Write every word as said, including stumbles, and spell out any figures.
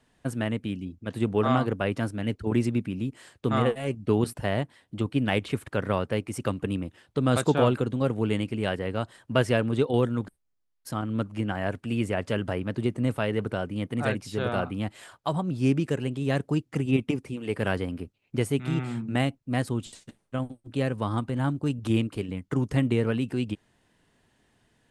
Chance मैंने P ली, मैं तुझे बोल रहा हूँ ना, हाँ अगर बाई चांस मैंने थोड़ी सी भी पी ली, तो हाँ। मेरा एक दोस्त है जो कि नाइट शिफ्ट कर रहा होता है किसी कंपनी में, तो मैं उसको अच्छा। कॉल कर दूंगा और वो लेने के लिए आ जाएगा। बस यार मुझे और नुकसान मत गिना यार प्लीज़ यार, चल भाई मैं तुझे इतने फ़ायदे बता दिए हैं, इतनी सारी चीज़ें अच्छा। बता दी हैं। अब हम ये भी कर लेंगे यार, कोई क्रिएटिव थीम लेकर आ जाएंगे। जैसे कि हम्म। मैं मैं सोच रहा हूँ कि यार वहाँ पे ना हम कोई गेम खेल लें, ट्रूथ एंड डेयर वाली कोई